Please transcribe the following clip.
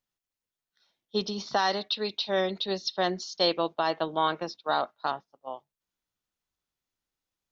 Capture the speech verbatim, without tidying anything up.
He decided to return to his friend's stable by the longest route possible.